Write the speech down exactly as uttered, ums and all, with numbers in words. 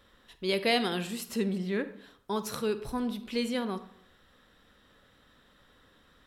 Mais il y a quand même un juste milieu entre prendre du plaisir dans